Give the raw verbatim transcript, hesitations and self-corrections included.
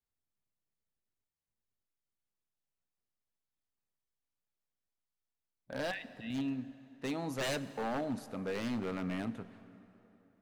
É, tem, tem uns add-ons também do Elemento.